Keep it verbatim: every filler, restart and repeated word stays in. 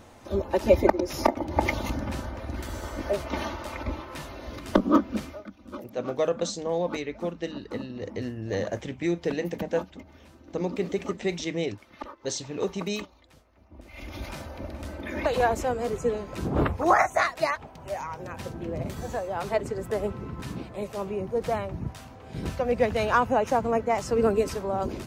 Oh, I can't fit this. انت مجرد بس ان هو بيريكورد الاتريبيوت اللي انت كتبته. انت ممكن تكتب فيك جيميل بس في الاو تي بي. Yeah, so I'm headed to the. What's up, y'all? Yeah, I'm not gonna do that. What's up, y'all? I'm headed to this thing, and it's gonna be a good thing. It's gonna be a great thing. I don't feel like talking like that, so we're gonna get to the vlog.